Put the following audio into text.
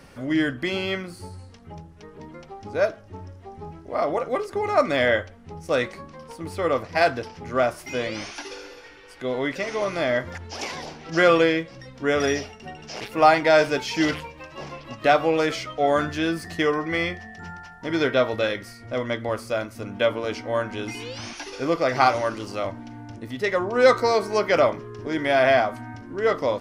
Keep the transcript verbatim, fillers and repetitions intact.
Weird beams. Is that... Wow, what, what is going on there? It's like some sort of head dress thing. Let's go. We can't go in there. Really? Really? The flying guys that shoot devilish oranges killed me? Maybe they're deviled eggs. That would make more sense than devilish oranges. They look like hot oranges, though. If you take a real close look at them, believe me, I have. Real close.